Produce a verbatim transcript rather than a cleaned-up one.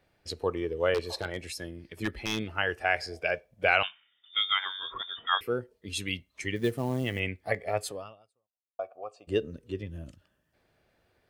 support it either way. It's just kind of interesting. If you're paying higher taxes, that that don't, you should be treated differently. I mean, I, that's what. Like, what's he getting getting at?